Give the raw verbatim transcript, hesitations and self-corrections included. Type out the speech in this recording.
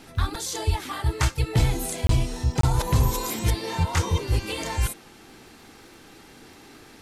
I'ma show you how to make your man say, oh, hello, pick it up.